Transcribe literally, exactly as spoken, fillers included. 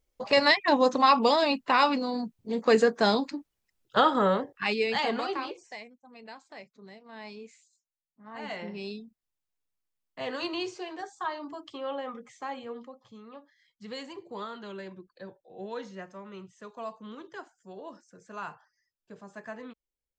Porque, né, eu vou tomar banho e tal, e não, não coisa tanto. Aham. Aí eu, É, então, no botar o início. terno também dá certo, né? Mas, ai, É. ninguém... É, no início ainda sai um pouquinho, eu lembro que saía um pouquinho. De vez em quando, eu lembro, eu- hoje, atualmente, se eu coloco muita força, sei lá, que eu faço academia.